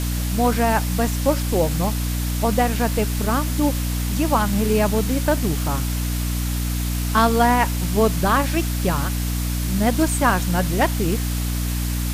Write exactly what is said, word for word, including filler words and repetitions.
може безкоштовно одержати правду Євангелія води та духа. Але вода життя недосяжна для тих,